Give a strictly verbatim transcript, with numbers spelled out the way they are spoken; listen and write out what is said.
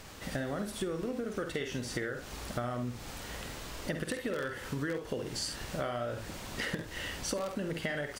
And I wanted to do a little bit of rotations here. Um, in particular, real pulleys. Uh, so often in mechanics,